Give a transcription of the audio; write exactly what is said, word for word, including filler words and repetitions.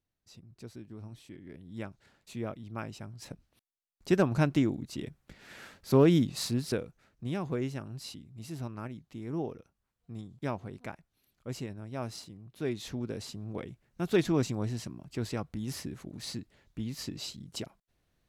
情，就是如同血缘一样，需要一脉相承。接着我们看第五节，所以使者，你要回想起你是从哪里跌落了，你要悔改，而且呢，要行最初的行为。那最初的行为是什么？就是要彼此服侍，彼此洗脚。